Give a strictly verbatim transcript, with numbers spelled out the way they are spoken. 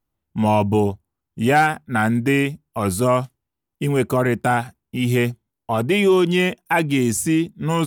ma ọ bụ ya na ndị ọzọ inwekọrịta ihe. Ọ dịghị onye a ga-esi n'ụzọ